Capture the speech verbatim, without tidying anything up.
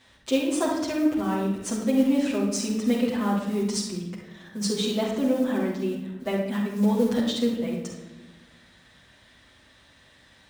Jane started to reply, but something in her throat seemed to make it hard for her to speak, and so she left the room hurriedly, without having more than touched her plate.